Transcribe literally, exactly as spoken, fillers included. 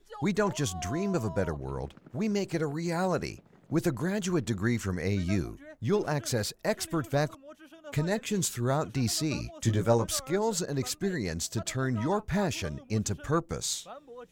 We don't just dream of a better world, we make it a reality. With a graduate degree from A U, you'll access expert faculty, connections throughout D C to develop skills and experience to turn your passion into purpose.